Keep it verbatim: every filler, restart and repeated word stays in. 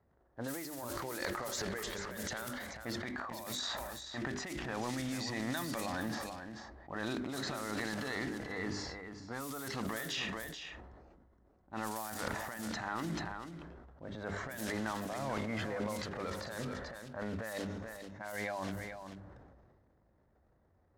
And the reason why I call it across the bridge to Frenchtown is because, in particular, when we're using number lines, what it looks like we're going to do is build a little bridge and arrive at Frenchtown, which is a friendly number, or usually a multiple of ten, and then carry on